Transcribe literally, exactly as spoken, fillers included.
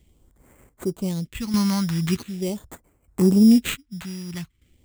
C'était un pur moment de découverte et limite de la